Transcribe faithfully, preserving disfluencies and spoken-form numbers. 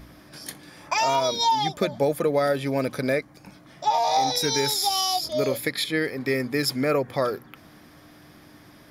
Um, you put both of the wires you want to connect into this little fixture, and then this metal part